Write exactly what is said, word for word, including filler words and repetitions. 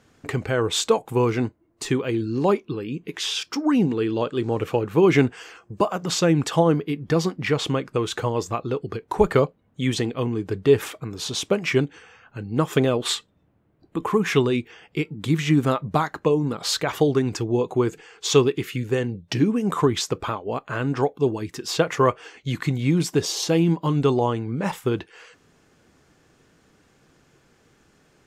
Compare a stock version to a lightly, extremely lightly modified version, but at the same time it doesn't just make those cars that little bit quicker, using only the diff and the suspension and nothing else, but crucially it gives you that backbone, that scaffolding to work with, so that if you then do increase the power and drop the weight, et cetera, you can use this same underlying method